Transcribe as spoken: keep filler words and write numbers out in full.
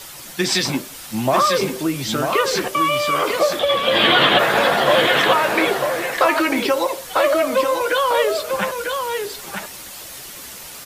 This isn't my this isn't flea circus. Flea circus. It's not me. I couldn't kill him. I couldn't kill him.